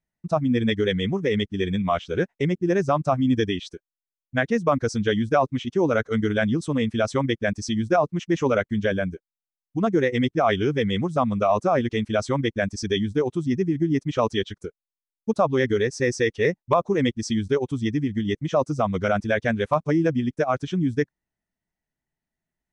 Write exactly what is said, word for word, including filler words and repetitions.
Tahminlerine göre memur ve emeklilerinin maaşları, emeklilere zam tahmini de değişti. Merkez Bankası'nca yüzde altmış iki olarak öngörülen yıl sonu enflasyon beklentisi yüzde altmış beş olarak güncellendi. Buna göre emekli aylığı ve memur zammında altı aylık enflasyon beklentisi de yüzde otuz yedi virgül yetmiş altıya çıktı. Bu tabloya göre S S K, Bağkur emeklisi yüzde otuz yedi virgül yetmiş altı zammı garantilerken refah payıyla birlikte artışın yüzde